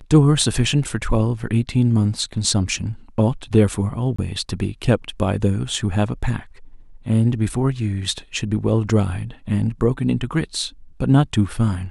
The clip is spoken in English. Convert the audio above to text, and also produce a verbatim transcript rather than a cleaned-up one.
Store sufficient for twelve or eighteen months' consumption ought therefore always to be kept by those who have a pack, and before used should be well dried and broken into grits, but not too fine.